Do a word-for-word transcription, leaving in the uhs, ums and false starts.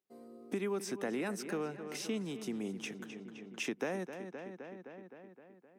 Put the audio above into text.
Перевод с итальянского Ксении Тименчик. Читает